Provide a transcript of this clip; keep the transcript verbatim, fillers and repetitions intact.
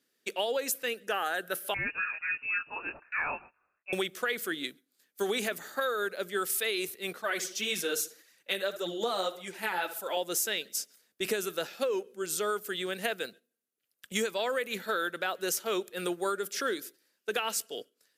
We always thank God, the Father, when we pray for you. For we have heard of your faith in Christ Jesus and of the love you have for all the saints, because of the hope reserved for you in heaven. You have already heard about this hope in the word of truth, the gospel,